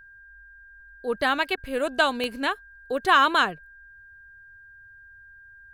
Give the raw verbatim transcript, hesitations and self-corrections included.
ওটা আমাকে ফেরত দাও মেঘনা। ওটা আমার!